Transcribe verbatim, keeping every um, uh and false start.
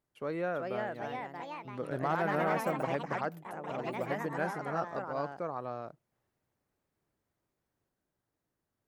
شوية ب شوية يعني ب ب بمعنى ان بمعنى إن انا أنا مثلا مثلا بحب بحب حد حد أو او بحب بحب ناس إن الناس أنا ان أبقى انا أكتر ابقى اكتر على على